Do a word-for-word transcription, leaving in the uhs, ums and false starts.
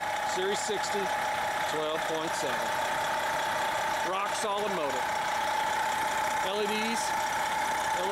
Series sixty, twelve point seven. Rock solid motor. L E Ds.